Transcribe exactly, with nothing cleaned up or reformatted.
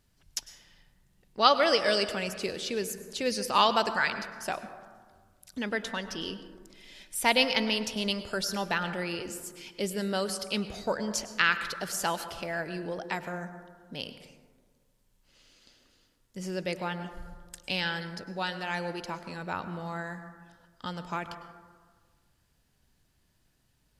well, really early twenties too. She was she was just all about the grind. So, number twenty, setting and maintaining personal boundaries is the most important act of self-care you will ever make. This is a big one, and one that I will be talking about more on the podcast.